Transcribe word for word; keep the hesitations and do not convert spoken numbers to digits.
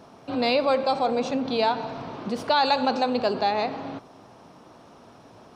नए वर्ड का फॉर्मेशन किया जिसका अलग मतलब निकलता है।